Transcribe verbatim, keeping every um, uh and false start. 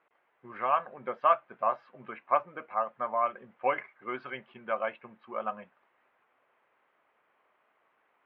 Lujan untersagte das, um durch passende Partnerwahl im Volk größeren Kinderreichtum zu erlangen.